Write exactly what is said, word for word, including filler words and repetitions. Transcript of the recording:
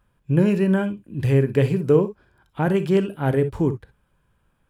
ᱱᱟᱹᱭ ᱨᱮᱱᱟᱜ ᱰᱷᱮᱨ ᱜᱟᱹᱦᱤᱨ ᱫᱚ ᱟᱨᱮᱜᱮᱞ ᱟᱨᱮ ᱯᱷᱩᱴ ᱾